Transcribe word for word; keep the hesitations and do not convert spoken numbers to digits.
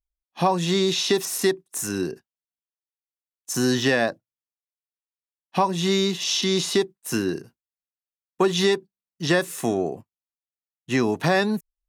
學而時習之，子曰：學而時習之，不亦說乎？猶貧